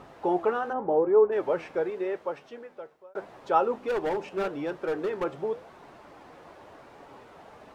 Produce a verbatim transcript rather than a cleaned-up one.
કોંકણાના મૌર્યોને વશ કરીને પશ્ચિમી તટ પર ચાલુક્ય વંશના નિયંત્રણને મજબૂત